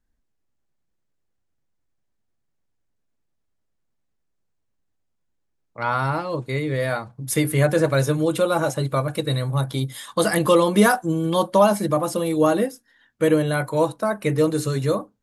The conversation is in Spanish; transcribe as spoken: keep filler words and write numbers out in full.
Ah, ok, vea. Sí, fíjate, se parecen mucho las salchipapas que tenemos aquí. O sea, en Colombia no todas las salchipapas son iguales, pero en la costa, que es de donde soy yo.